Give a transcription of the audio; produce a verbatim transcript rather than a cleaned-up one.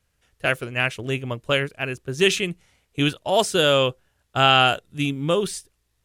tied for the National League among players at his position. He was also uh, the most